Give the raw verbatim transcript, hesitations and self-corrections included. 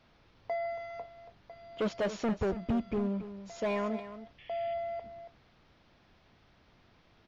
Just a simple beeping sound.